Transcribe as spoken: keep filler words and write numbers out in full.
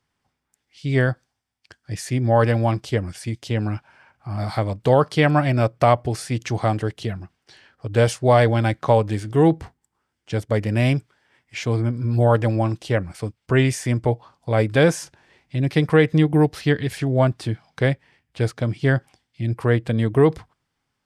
here, I see more than one camera. See camera, uh, I have a door camera and a Topo C two hundred camera. So that's why when I call this group, just by the name, it shows me more than one camera. So pretty simple like this. And you can create new groups here if you want to, okay? Just come here and create a new group.